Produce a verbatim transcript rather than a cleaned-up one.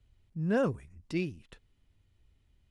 No, indeed.